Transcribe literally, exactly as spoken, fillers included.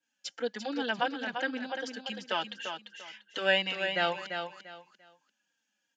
προτιμούν να λαμβάνουν γραπτά μηνύματα στο κινητό τους. Το ενενήντα οκτώ